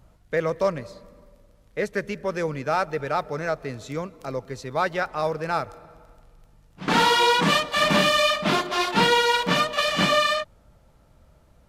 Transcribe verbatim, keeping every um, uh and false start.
Pelotones. Este tipo de unidad deberá poner atención a lo que se vaya a ordenar.